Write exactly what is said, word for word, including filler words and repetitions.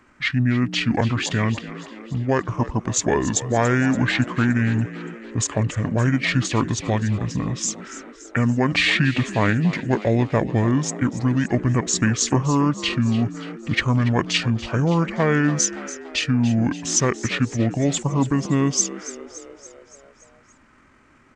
She needed to understand what her purpose was. Why was she creating this content? Why did she start this blogging business? And once she defined what all of that was, it really opened up space for her to determine what to prioritize, to set achievable goals for her business,